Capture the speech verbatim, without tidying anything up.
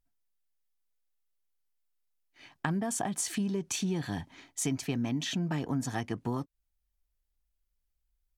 Anders als viele Tiere sind wir Menschen bei unserer Geburt